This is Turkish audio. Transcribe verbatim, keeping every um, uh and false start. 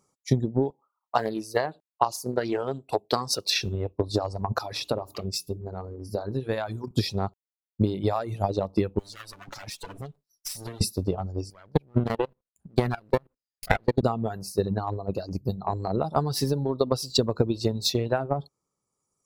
Çünkü bu analizler aslında yağın toptan satışının yapılacağı zaman karşı taraftan istenilen analizlerdir veya yurt dışına bir yağ ihracatı yapılacağı zaman karşı tarafın sizden istediği analizlerdir. Bunları genelde gıda mühendisleri ne anlama geldiklerini anlarlar ama sizin burada basitçe bakabileceğiniz şeyler var.